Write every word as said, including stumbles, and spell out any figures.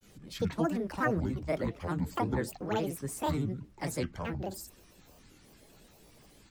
She told him calmly that a pound of feathers weighs the same as a pound of